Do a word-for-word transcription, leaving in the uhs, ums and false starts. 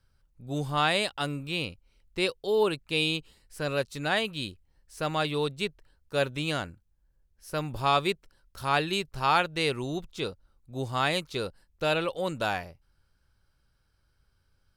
गुहाएं अंगें ते होर केईं संरचनाएं गी समायोजित करदियां न, संभावित खाल्ली थाह्‌र दे रूप च गुहाएं च तरल होंदा ऐ।